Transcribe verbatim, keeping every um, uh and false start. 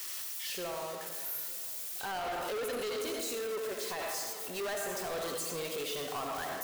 Schlag. Um, it was invented to protect U S intelligence communication online.